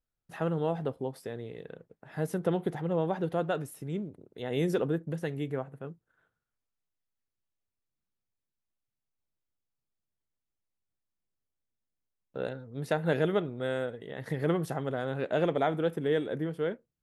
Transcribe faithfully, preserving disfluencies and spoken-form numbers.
تحملها مره واحده وخلاص يعني. حاسس انت ممكن تحملها مره واحده وتقعد بقى بالسنين، يعني ينزل ابديت مثلا جيجا واحده، فاهم؟ آه، مش عارف، أنا غالبا آه، يعني غالبا مش هحملها. انا اغلب الالعاب دلوقتي اللي هي القديمه شويه